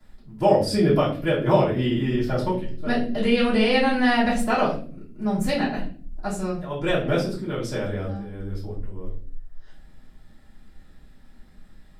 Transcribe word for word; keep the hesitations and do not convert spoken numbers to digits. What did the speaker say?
vansinnigt backbredd vi har i, i svensk hockey. Men det, och det är den bästa då? Någonsin eller? Alltså... Ja, breddmässigt skulle jag väl säga det att det är svårt att...